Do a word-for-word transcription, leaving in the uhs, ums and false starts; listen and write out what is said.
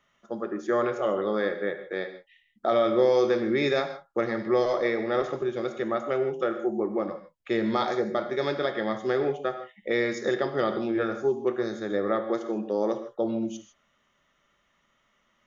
competiciones a lo largo de, de, de, a lo largo de mi vida. Por ejemplo, eh, una de las competiciones que más me gusta del fútbol, bueno, que, más, que prácticamente la que más me gusta es el Campeonato Mundial de Fútbol, que se celebra pues con todos los... Con